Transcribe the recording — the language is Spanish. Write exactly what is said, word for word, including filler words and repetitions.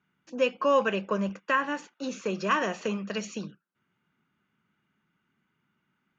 de cobre conectadas y selladas entre sí.